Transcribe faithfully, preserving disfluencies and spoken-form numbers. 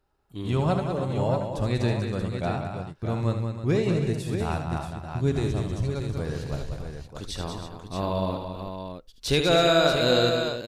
이용하는 거는 뭐 정해져 있는 거니까. 그러면 왜 이런 대출이 나왔나? 그거에 대해서 한번 생각해 봐야 될 것 같아요. 그렇죠. 어, 제가